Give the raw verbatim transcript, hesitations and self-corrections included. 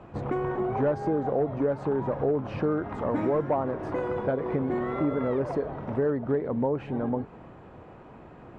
Dresses, old dressers, or old shirts, or war bonnets, that it can even elicit very great emotion among